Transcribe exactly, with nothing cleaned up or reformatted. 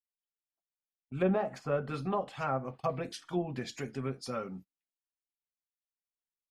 Lenexa does not have a public school district of its own.